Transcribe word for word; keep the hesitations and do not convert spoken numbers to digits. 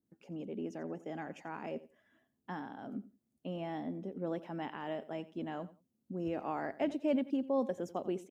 communities or within our tribe, um, and really come at it like, you know, we are educated people. This is what we see